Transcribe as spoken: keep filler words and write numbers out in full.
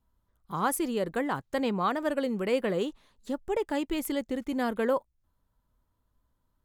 ஆசிரியர்கள் அத்தனை மாணவர்களின் விடைகளை எப்படி கைபேசில திருத்தினார்களோ